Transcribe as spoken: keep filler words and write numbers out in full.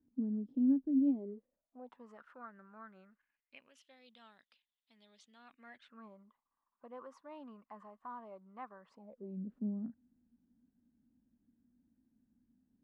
When we came up again, which was at four in the morning, it was very dark, and there was not much wind, but it was raining as I thought I had never seen it rain before.